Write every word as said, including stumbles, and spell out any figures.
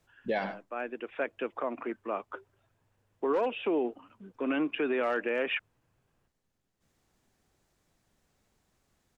yeah. uh, by the defective concrete block. We're also going into the Ardèche.